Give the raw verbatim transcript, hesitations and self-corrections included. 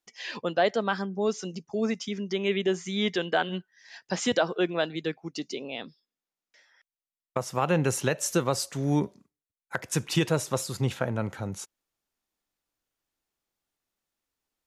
und weitermachen muss und die positiven Dinge wieder sieht und dann passiert auch irgendwann wieder gute Dinge. Was war denn das Letzte, was du akzeptiert hast, was du es nicht verändern kannst?